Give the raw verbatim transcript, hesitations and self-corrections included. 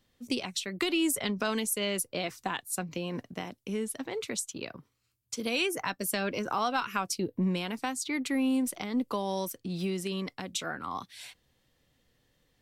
the extra goodies and bonuses if that's something that is of interest to you. Today's episode is all about how to manifest your dreams and goals using a journal.